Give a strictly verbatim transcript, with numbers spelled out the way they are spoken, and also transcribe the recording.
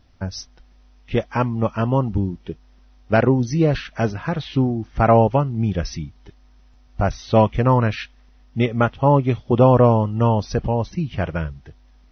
است که امن و امان بود و روزیش از هر سو فراوان می رسید. پس ساکنانش نعمتهای خدا را ناسپاسی کردند